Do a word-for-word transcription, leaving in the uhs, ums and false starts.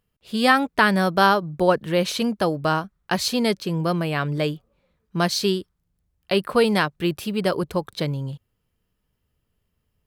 ꯍꯤꯌꯥꯡ ꯇꯥꯟꯅꯕ, ꯕꯣꯠ ꯔꯦꯁꯤꯡ ꯇꯧꯕ ꯑꯁꯤꯅꯆꯤꯡꯕ ꯃꯌꯥꯝ ꯂꯩ, ꯃꯁꯤ ꯑꯩꯈꯣꯏꯅ ꯄ꯭ꯔꯤꯊꯤꯕꯤꯗ ꯎꯠꯊꯣꯛꯆꯅꯤꯡꯢ꯫